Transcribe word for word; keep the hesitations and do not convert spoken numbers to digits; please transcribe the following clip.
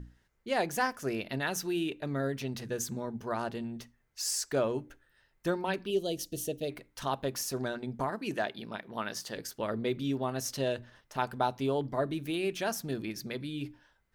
Yeah, exactly. And as we emerge into this more broadened scope, there might be like specific topics surrounding Barbie that you might want us to explore. Maybe you want us to talk about the old Barbie V H S movies. Maybe